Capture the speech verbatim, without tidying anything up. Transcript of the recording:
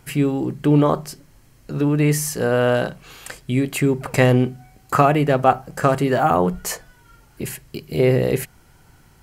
If you do not do this, uh, YouTube can cut it about cut it out if if